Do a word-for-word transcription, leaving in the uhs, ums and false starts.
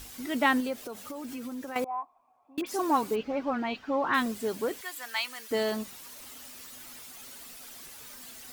गोदान लेपटपखौ दिहुनग्राया थि समाव दैथायहरनायखौ आं जोबोद गोजोननाय मोनदों।